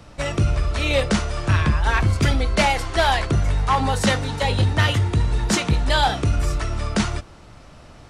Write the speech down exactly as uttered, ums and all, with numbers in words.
Yeah, I, I scream it, that's done. Almost every day and night, chicken nuts.